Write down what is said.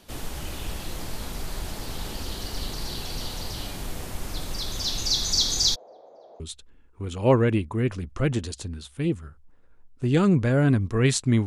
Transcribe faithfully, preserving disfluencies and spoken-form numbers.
who was already greatly prejudiced in his favor. The young baron embraced me